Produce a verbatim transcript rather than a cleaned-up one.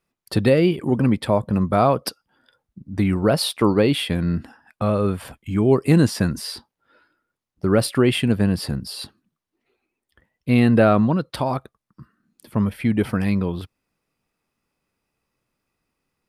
Today, we're going to be talking about the restoration of your innocence. The restoration of innocence. And um, I want to talk from a few different angles.